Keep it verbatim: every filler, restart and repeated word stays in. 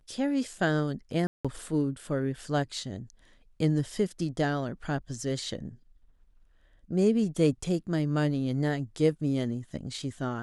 Carrie found ample food for reflection in the fifty dollar proposition. Maybe they'd take my money and not give me anything, she thought.